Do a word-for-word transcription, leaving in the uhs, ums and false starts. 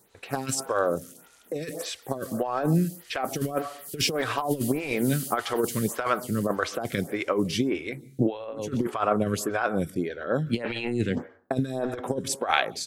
Casper. It, part one, chapter one. They're showing Halloween, October twenty-seventh through November second, the O G. Whoa. Which would be fun. I've never seen that in the theater. Yeah, me either. And then The Corpse Bride.